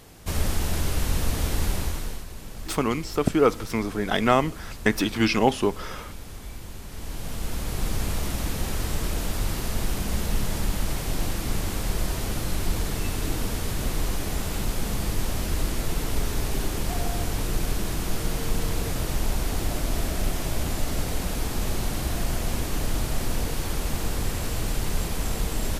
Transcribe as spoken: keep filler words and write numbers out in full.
Von uns dafür, also beziehungsweise von den Einnahmen, merkt sich Activision auch so.